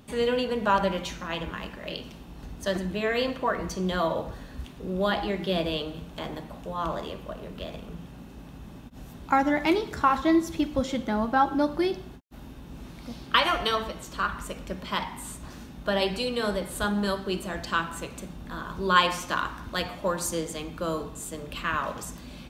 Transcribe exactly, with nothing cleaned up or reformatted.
So they don't even bother to try to migrate. So it's very important to know what you're getting and the quality of what you're getting. Are there any cautions people should know about milkweed? I don't know if it's toxic to pets, but I do know that some milkweeds are toxic to uh, livestock, like horses and goats and cows.